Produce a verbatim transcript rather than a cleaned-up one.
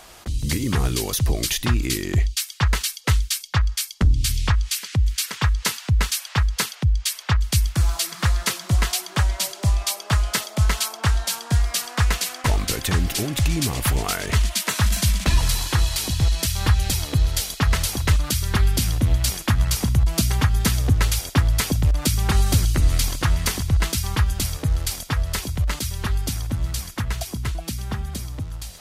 gemallos punkt de Kompetent und GEMA-frei.